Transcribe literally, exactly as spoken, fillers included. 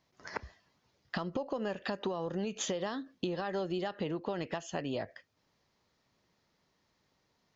Kanpoko merkatua hornitzera igaro dira Peruko nekazariak.